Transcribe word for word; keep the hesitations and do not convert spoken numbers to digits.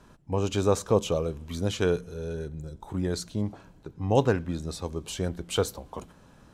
Może Cię zaskoczy, ale w biznesie kurierskim model biznesowy przyjęty przez tą